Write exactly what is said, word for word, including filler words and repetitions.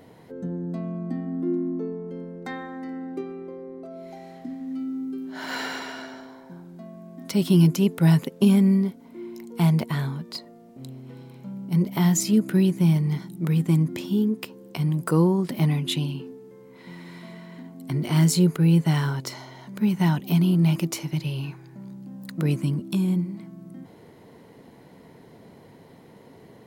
Taking a deep breath in and out. And as you breathe in, breathe in pink and gold energy. And as you breathe out, breathe out any negativity. Breathing in